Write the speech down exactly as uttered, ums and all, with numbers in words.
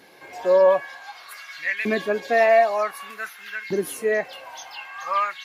तो मेले में चलते हैं और सुंदर सुंदर दृश्य और